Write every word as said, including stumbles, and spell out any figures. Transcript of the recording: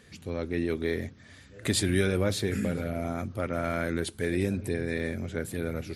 Todo aquello que, que sirvió de base para, para el expediente de, vamos a decir, de la